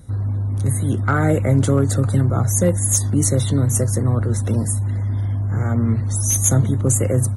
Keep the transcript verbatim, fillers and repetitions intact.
You see, I enjoy talking about sex, researching on sex and all those things. Um, some people say it's